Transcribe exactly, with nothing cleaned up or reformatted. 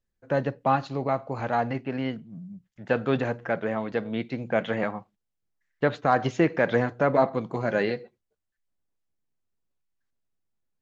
लगता है जब पांच लोग आपको हराने के लिए जद्दोजहद कर रहे हो, जब मीटिंग कर रहे हो, जब साजिशें कर रहे हो, तब आप उनको हराइए।